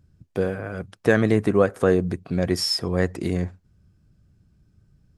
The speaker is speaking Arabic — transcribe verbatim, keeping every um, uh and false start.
ب- بتعمل ايه دلوقتي؟ طيب بتمارس هوايات ايه؟